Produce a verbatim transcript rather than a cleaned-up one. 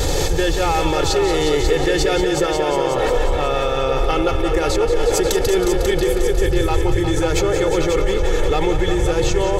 déjà marché est déjà mise en, en application. Ce qui était le plus difficile, c'était la mobilisation. Et aujourd'hui, la mobilisation